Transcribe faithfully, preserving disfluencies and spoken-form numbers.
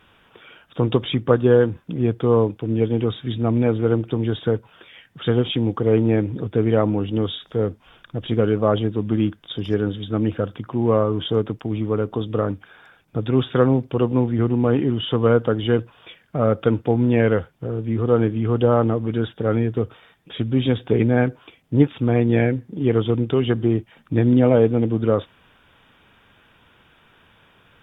V tomto případě je to poměrně dost významné vzhledem k tomu, že se především Ukrajině otevírá možnost například vyvážet obilí, což je jeden z významných artiklů a Rusové to používali jako zbraň. Na druhou stranu podobnou výhodu mají i Rusové, takže ten poměr výhoda, nevýhoda na obě dvě strany je to přibližně stejné. Nicméně je rozhodnuto, že by neměla jedna nebo druhá